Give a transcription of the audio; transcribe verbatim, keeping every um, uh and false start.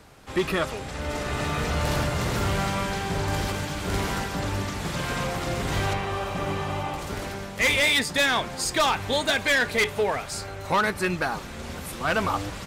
Be careful. A A is down! Scott, blow that barricade for us! Hornets inbound. Let's light them up.